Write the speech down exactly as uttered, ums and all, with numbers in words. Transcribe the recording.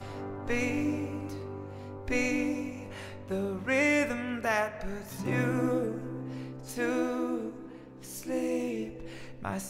Beat, beat the rhythm that puts you to sleep. My